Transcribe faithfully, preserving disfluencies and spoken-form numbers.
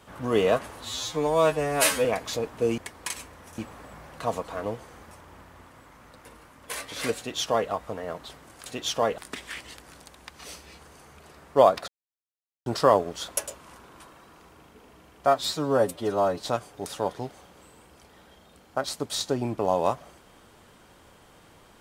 rear, slide out the accent, the cover panel, just lift it straight up and out, lift it straight up. Right, controls. That's the regulator or throttle, that's the steam blower,